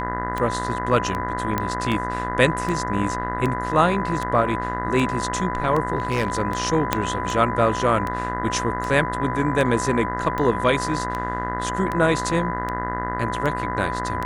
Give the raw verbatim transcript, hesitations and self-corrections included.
thrust his bludgeon between his teeth, bent his knees, inclined his body, laid his two powerful hands on the shoulders of Jean Valjean, which were clamped within them as in a couple of vices, scrutinized him, and recognized him.